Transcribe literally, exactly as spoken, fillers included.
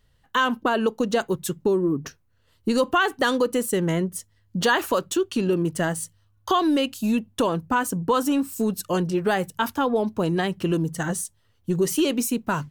Ampa Lokoja Otukpo Road. You go pass Dangote Cement, drive for two kilometers, come make U-turn pass Buzzing Foods on the right after one point nine kilometers. You go see A B C Park.